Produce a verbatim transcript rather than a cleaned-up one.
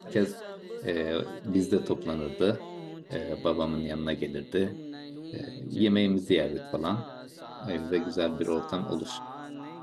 Herkes e, bizde toplanırdı. E, babamın yanına gelirdi. E, yemeğimizi yerdik falan. Evde güzel bir ortam olur.